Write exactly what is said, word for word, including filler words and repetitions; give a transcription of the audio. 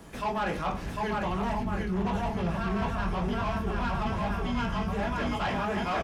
เข้ามาเลยครับเข้ามาตอนแรกเข้ามาเลยรู้ว่าข้อมูลห้าห้าครับพี่น้องรู้ว่าครับพี่ครับแย้มใส่มาเลยครับ